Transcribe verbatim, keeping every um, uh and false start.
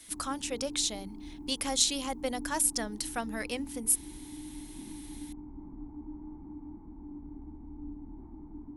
contradiction because she had been accustomed from her infancy